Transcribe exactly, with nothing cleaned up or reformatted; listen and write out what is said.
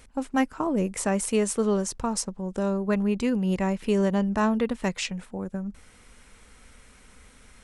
Of my colleagues I see as little as possible, though when we do meet I feel an unbounded affection for them.